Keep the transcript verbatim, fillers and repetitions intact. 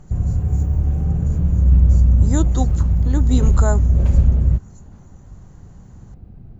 ютуб любимка